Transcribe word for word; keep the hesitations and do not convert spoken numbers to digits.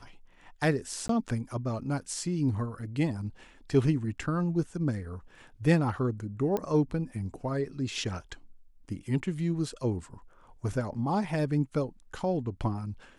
added something about not seeing her again till he returned with the mayor. Then I heard the door open and quietly shut. The interview was over, without my having felt called upon